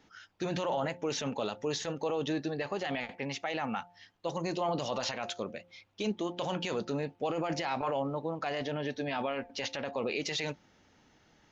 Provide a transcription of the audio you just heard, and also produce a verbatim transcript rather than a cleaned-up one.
তুমি ধরো অনেক পরিশ্রম করলা, পরিশ্রম করো যদি তুমি দেখো যে আমি একটা জিনিস পাইলাম না, তখন কিন্তু তোমার মধ্যে হতাশা কাজ করবে। কিন্তু তখন কি হবে, তুমি পরের বার যে আবার অন্য কোনো কাজের জন্য যে তুমি আবার চেষ্টাটা করবে, এই চেষ্টা কিন্তু